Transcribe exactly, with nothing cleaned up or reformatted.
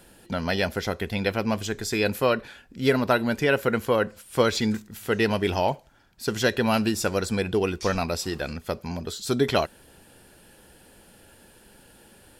när man jämför saker och ting. Därför att man försöker se en för, genom att argumentera för, den för, för, sin, för det man vill ha, så försöker man visa vad det som är dåligt på den andra sidan. För att man, så det är klart.